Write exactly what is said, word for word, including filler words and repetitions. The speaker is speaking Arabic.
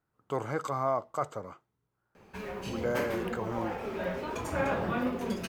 ترهقها قترة. أولئك هم